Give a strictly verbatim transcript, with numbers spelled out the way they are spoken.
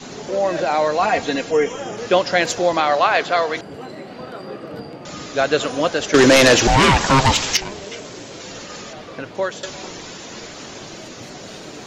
forms our lives. And if we don't transform our lives, how are we? God doesn't want us to remain as we are. And of course,